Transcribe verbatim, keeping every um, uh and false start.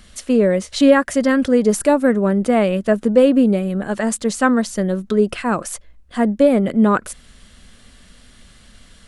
Fears. She accidentally discovered one day that the baby name of Esther Summerson of Bleak House had been not